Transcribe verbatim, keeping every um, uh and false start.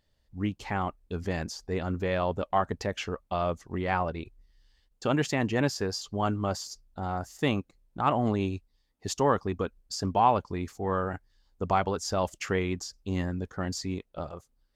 recount events. They unveil the architecture of reality. To understand Genesis, one must uh, think not only historically, but symbolically, for the Bible itself trades in the currency of